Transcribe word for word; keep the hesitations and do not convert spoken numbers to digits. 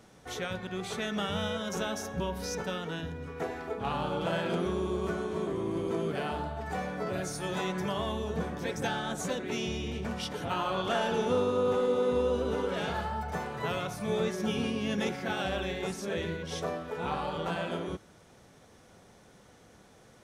Však duše má zas povstane, aleluja. Lesuji tmou, břeh zdá se blíž, aleluja. Hlas můj zní, Michaeli, slyš, aleluja.